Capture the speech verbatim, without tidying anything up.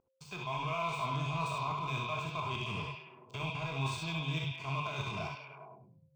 ବଙ୍ଗଳାର ସମ୍ବିଧାନ ସଭାକୁ ନିର୍ବାଚିତ ହୋଇଥିଲେ, ଯେଉଁଠାରେ ମୁସଲିମ ଲିଗ୍ କ୍ଷମତାରେ ଥିଲା।